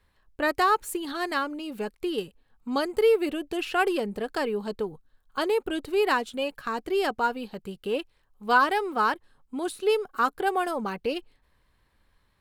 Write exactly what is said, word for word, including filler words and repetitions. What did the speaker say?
પ્રતાપ સિંહા નામની વ્યક્તિએ મંત્રી વિરુદ્ધ ષડ્યંત્ર કર્યું હતું અને પૃથ્વીરાજને ખાતરી અપાવી હતી કે વારંવાર મુસ્લિમ આક્રમણો માટે